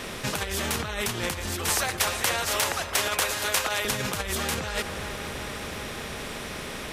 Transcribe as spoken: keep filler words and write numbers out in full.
Baile, baile, se ha cambiado, la mente baile, baile, baile.